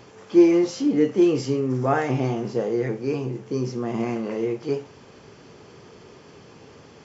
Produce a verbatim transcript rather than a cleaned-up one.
Okay, you see the things in my hands, okay? The things in my hand, okay?